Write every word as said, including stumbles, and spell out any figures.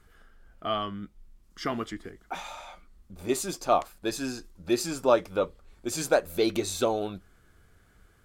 Um, Sean, what's your take? This is tough. This is this is like the this is that Vegas zone